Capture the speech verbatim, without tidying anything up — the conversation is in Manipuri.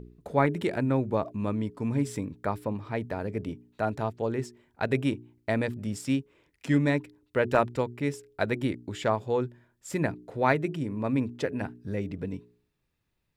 ꯈ꯭ꯋꯥꯏꯗꯒꯤ ꯑꯅꯧꯕ ꯃꯃꯤ ꯀꯨꯝꯍꯩꯁꯤꯡ ꯀꯥꯞꯐꯝ ꯍꯥꯏꯇꯥꯔꯒꯗꯤ ꯇꯥꯟꯊꯥꯄꯣꯂꯤꯁ, ꯑꯗꯒꯤ ꯑꯦꯝ ꯑꯦꯐ ꯗꯤ ꯁꯤ, ꯀ꯭ꯌꯨꯃꯦꯛ, ꯄ꯭ꯔꯇꯥꯞ ꯇꯣꯀꯤꯁ, ꯑꯗꯒꯤ ꯎꯁꯥ ꯍꯣꯜ ꯁꯤꯅ ꯈ꯭ꯋꯥꯏꯗꯒꯤ ꯃꯃꯤꯡ ꯆꯠꯅ ꯂꯩꯔꯤꯕꯅꯤ꯫